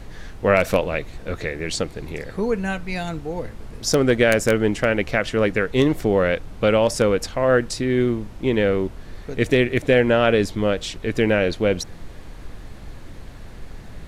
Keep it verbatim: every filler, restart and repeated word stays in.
where I felt like, okay, there's something here. Who would not be on board with this? Some of the guys that have been trying to capture, like, they're in for it, but also it's hard to, you know, but if they if they're not as much, if they're not as web.